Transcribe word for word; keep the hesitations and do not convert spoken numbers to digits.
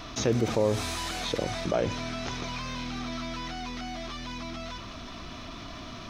said before. So bye.